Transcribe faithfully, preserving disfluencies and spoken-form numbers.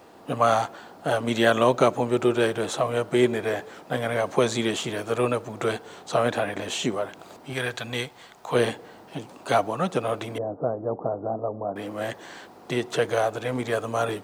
မြန်မာမီဒီယာလောကဖွံ့ဖြိုးတိုးတက်ရေးအတွက်ဆောင်ရွက်ပေးနေတဲ့နိုင်ငံတကာဖွဲ့စည်းတွေရှိတယ်သူတို့နဲ့ပူးတွဲဆောင်ရွက်ထားတယ်လည်းရှိပါတယ်ပြီးခဲ့တဲ့တစ်နေ့ခွဲကပေါ့နော်ကျွန်တော်ဒီနေရာစရောက်ခါစားလောက်မှနေမယ်ဒီချက်ကသတင်းမီဒီယာသမားတွေ